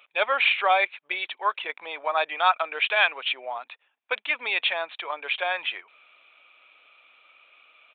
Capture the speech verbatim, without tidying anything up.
Never strike, beat, or kick me when I do not understand what you want, but give me a chance to understand you.